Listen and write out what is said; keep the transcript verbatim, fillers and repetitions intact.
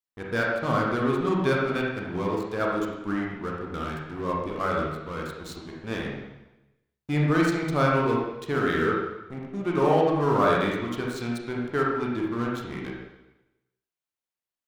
At that time, there was no definite and well-established breed recognized throughout the islands by a specific name. The embracing title of terrier included all the varieties which have since been carefully differentiated.